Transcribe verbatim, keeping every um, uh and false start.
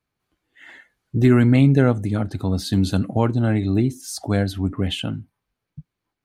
The remainder of the article assumes an ordinary least squares regression.